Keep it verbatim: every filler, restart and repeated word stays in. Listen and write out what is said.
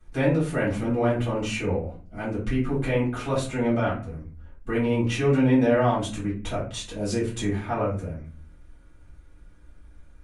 Then the Frenchmen went on shore, and the people came clustering about them, bringing children in their arms to be touched, as if to hallow them.